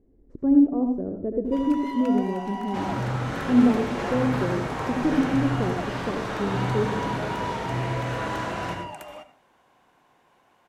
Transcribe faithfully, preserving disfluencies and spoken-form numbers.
Explained also that the business moving was in hand, and that, therefore, he couldn't undertake to start communication.